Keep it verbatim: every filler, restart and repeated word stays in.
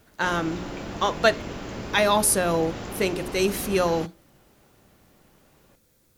Um, but I also think if they feel